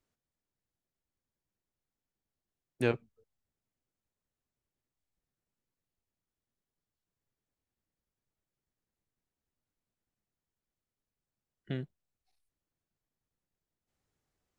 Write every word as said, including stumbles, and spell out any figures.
Ja. Hm.